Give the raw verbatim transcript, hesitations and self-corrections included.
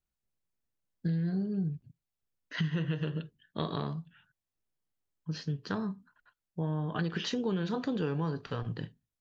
음, 어, 어. 어, 진짜? 와, 아니, 그 친구는 산 탄지 얼마나 됐다는데?